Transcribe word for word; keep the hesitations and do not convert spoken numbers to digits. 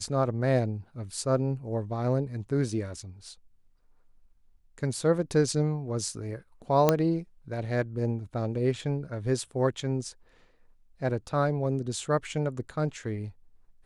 not a man of sudden or violent enthusiasms. Conservatism was the quality that had been the foundation of his fortunes at a time when the disruption of the country